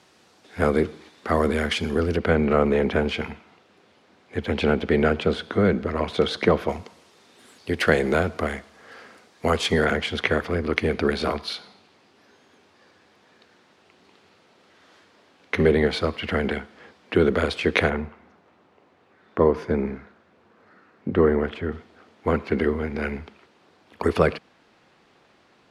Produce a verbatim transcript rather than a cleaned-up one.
Now the power of the action really depended on the intention. The intention had to be not just good, but also skillful. You train that by watching your actions carefully, looking at the results, committing yourself to trying to do the best you can, both in doing what you want to do and then reflect